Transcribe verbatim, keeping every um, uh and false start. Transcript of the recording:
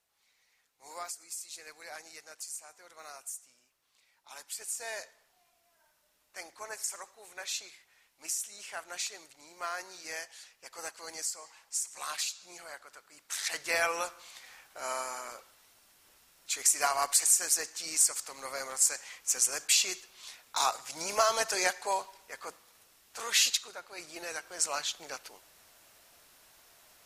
Mohu vás ujistit, že nebude ani třicátého prvního dvanáctého Ale přece ten konec roku v našich myslích a v našem vnímání je jako takové něco zvláštního, jako takový předěl. Člověk si dává předsevzetí, co v tom novém roce chce zlepšit a vnímáme to jako, jako trošičku takové jiné, takové zvláštní datum.